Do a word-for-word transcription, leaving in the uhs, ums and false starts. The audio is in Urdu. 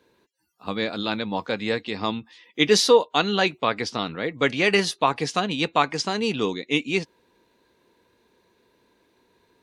ہمیں اللہ نے موقع دیا کہ ہم it is so in like Pakistan right but yet از پاکستانی, یہ پاکستانی لوگ ہیں, یہ